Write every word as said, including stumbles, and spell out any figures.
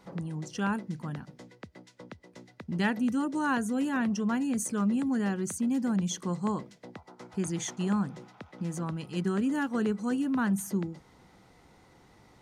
نیوز جلب میکنم. در دیدار با اعضای انجمن اسلامی مدرسین دانشگاه‌ها، پزشکیان، نظام اداری در قالب‌های منسوخ